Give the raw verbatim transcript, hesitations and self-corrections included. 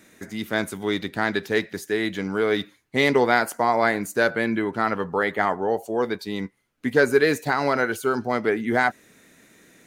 defensively to kind of take the stage and really handle that spotlight and step into a kind of a breakout role for the team, because it is talent at a certain point, but you have